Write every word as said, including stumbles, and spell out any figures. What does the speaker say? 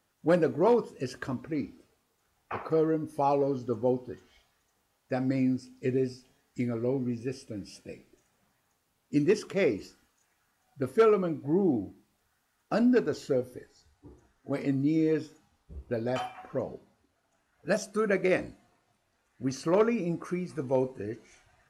When the growth is complete, the current follows the voltage. That means it is in a low resistance state. In this case, the filament grew under the surface when it nears the left probe. Let's do it again. We slowly increase the voltage